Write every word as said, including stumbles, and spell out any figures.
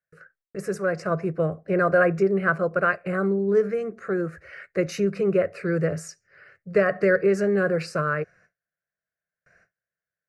This is what I tell people, you know, that I didn't have hope, but I am living proof that you can get through this, that there is another side.